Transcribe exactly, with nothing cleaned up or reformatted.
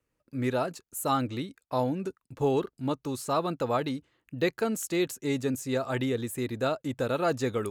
Mirage, Sangli, ಔಂಧ್, Bhor ಮತ್ತು Sawantwadi Deccan States ಏಜೆನ್ಸಿಯ ಅಡಿಯಲ್ಲಿ ಸೇರಿದ ಇತರ ರಾಜ್ಯಗಳು.